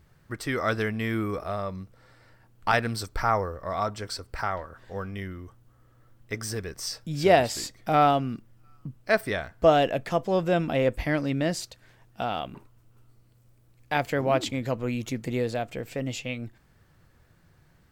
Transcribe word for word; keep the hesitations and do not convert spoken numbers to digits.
Number two, are there new um, items of power or objects of power or new exhibits? So yes. Um, F yeah. But a couple of them I apparently missed. Um, after watching a couple of YouTube videos after finishing